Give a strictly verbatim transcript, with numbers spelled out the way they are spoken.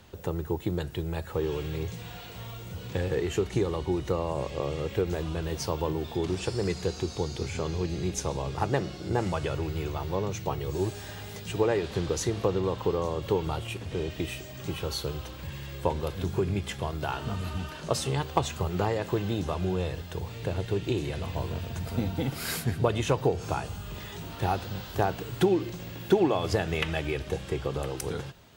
Amikor kimentünk meghajózni, és ott kialakult a, a tömegben egy szavaló kórus, csak nem értettük pontosan, hogy mit szaval. Hát nem, nem magyarul nyilvánvalóan, spanyolul. És akkor lejöttünk a színpadról, akkor a tolmács kis, kisasszonyt faggattuk, hogy mit skandálnak. Azt mondja, hát azt skandálják, hogy viva muerto, tehát hogy éljen a halott. Vagyis a koppány. Tehát, tehát túl, túl a zenén megértették a dalogot.